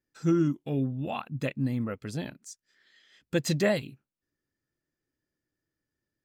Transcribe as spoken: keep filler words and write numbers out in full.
who or what that name represents. But today,